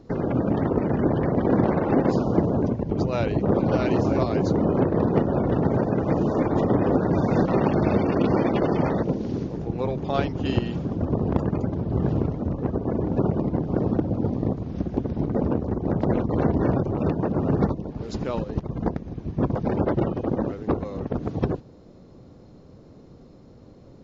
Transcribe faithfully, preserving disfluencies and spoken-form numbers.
Laddie, Laddie's eyes. A little Pine Key. There's Kelly.